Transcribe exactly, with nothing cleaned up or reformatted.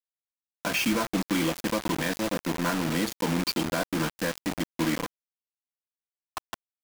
Així va complir la seva promesa de tornar només com un soldat d'un exèrcit victoriós.